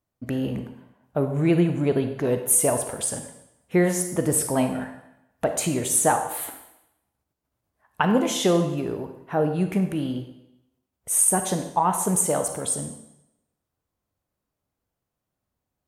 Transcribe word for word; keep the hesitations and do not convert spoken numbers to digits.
being a really, really good salesperson. Here's the disclaimer, but to yourself. I'm going to show you how you can be such an awesome salesperson